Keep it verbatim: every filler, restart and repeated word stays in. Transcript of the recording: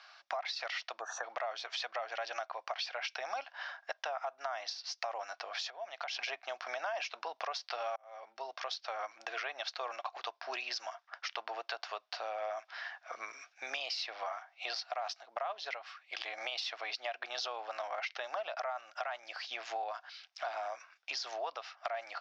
парсер, чтобы всех браузер, все браузеры одинаково парсер эйч ти эм эль. Это одна из сторон этого всего. Мне кажется, Джейк не упоминает, что было просто, было просто движение в сторону какого-то пуризма, чтобы вот это вот э, месиво из разных браузеров или месиво из неорганизованного эйч ти эм эль, ран, ранних его э, изводов, ранних